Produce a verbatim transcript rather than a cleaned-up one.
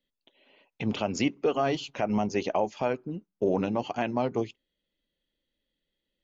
Im Transitbereich kann man sich aufhalten, ohne noch einmal durch